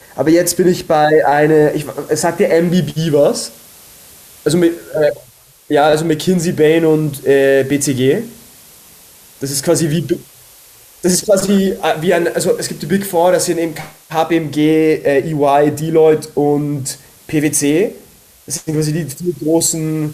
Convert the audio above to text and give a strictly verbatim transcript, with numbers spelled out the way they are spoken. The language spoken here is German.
Aber jetzt bin ich bei einer, ich, sagt dir M B B was? Also mit, äh, ja, also McKinsey, Bain und äh, B C G. Das ist quasi wie, das ist quasi äh, wie ein, also es gibt die Big Four, das sind eben K P M G, äh, E Y, Deloitte und P W C. Das sind quasi die vier großen